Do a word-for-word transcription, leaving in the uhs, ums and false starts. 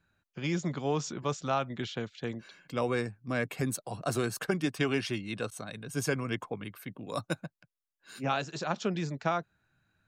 riesengroß übers Ladengeschäft hängt. Ich glaube, man erkennt es auch. Also es könnte theoretisch jeder sein. Es ist ja nur eine Comicfigur. Ja, es, es hat schon diesen Charakter.